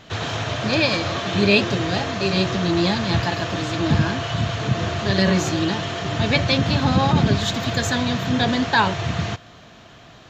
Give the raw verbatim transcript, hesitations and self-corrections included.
E direito, eh? Direito minha, minha carga trezinha, ela é resina. Mas tem que ho, a justificação é fundamental.